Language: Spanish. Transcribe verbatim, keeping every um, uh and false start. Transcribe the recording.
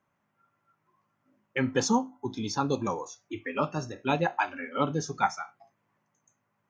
Empezó utilizando globos y pelotas de playa alrededor de su casa.